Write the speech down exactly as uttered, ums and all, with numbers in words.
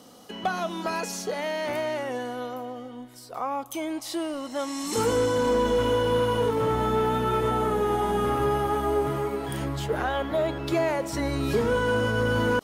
by myself, talking to the moon, trying to get to you.